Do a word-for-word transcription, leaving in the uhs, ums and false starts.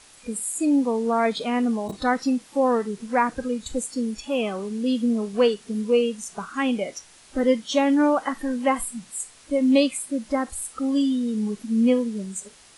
the single large animal darting forward with rapidly twisting tail and leaving a wake and waves behind it, but a general effervescence that makes the depths gleam with millions of